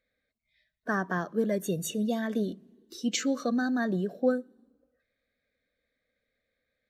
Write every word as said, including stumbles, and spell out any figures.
爸爸为了减轻压力，提出和妈妈离婚。